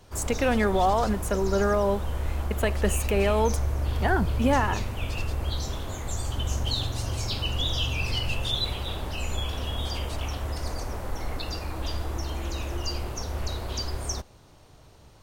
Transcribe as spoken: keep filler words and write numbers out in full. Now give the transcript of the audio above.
Stick it on your wall, and it's a literal, it's like the scaled. Yeah. Yeah.